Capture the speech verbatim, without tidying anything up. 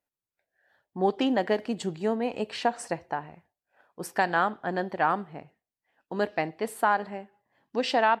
موتی نگر کی جھگیوں میں ایک شخص رہتا ہے. اس کا نام اننت رام ہے. عمر پینتیس سال ہے. وہ شراب